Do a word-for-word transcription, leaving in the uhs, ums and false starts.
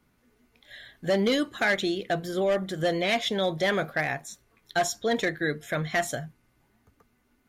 The new party absorbed the National Democrats, a splinter group from Hesse.